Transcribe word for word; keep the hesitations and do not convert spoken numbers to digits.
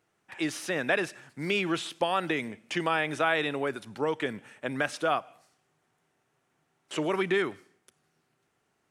is sin. That is me responding to my anxiety in a way that's broken and messed up. So what do we do?